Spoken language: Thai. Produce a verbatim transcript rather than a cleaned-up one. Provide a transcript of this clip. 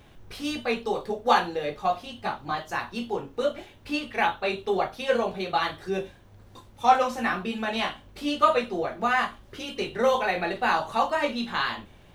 พี่ไปตรวจทุกวันเลยพอพี่กลับมาจากญี่ปุ่นปุ๊บพี่กลับไปตรวจที่โรงพยาบาลคือพอลงสนามบินมาเนี่ยพี่ก็ไปตรวจว่าพี่ติดโรคอะไรมาหรือเปล่าเขาก็ให้พี่ผ่าน